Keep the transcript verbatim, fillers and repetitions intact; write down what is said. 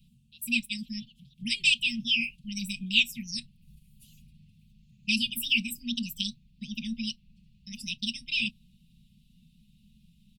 Synapse Alpha, run back down here where there's that master lock. Now, as you can see here, this one we can just take, but you can open it. Oh, actually, I can't open it.